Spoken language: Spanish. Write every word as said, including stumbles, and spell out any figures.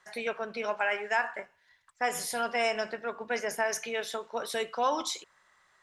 estoy yo contigo para ayudarte. ¿Sabes? Eso no te, no te preocupes, ya sabes que yo soy, soy coach.